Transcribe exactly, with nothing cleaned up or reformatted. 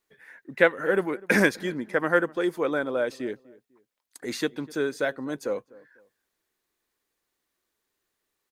Kevin Huerter, excuse me, Kevin Huerter played for Atlanta last year. They shipped him to Sacramento.